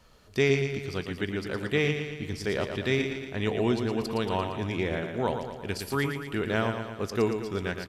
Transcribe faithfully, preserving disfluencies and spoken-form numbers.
day, because I do videos every day, you can stay up to date, and you'll always know what's going on in the A I world. It is free, do it now, let's go to the next